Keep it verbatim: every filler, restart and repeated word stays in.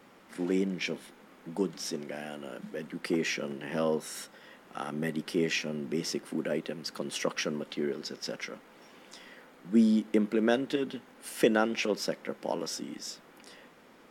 range of goods in Guyana: education, health, uh, medication, basic food items, construction materials, et cetera. We implemented financial sector policies